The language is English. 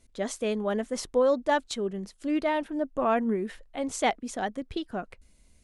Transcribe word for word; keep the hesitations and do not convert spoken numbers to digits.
Just then one of the spoiled dove children flew down from the barn roof and sat beside the peacock.